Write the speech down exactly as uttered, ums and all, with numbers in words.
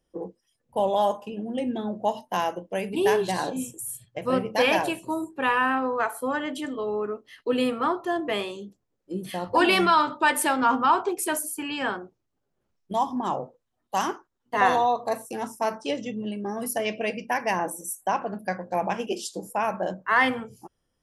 coloque um limão cortado para evitar Ixi, gases. É vou evitar ter gases. que comprar a folha de louro. O limão também. Exatamente. O limão pode ser o normal ou tem que ser o siciliano? Normal, tá? Tá. Coloca assim umas fatias de limão, isso aí é para evitar gases, tá? Para não ficar com aquela barriga estufada. Ai, não.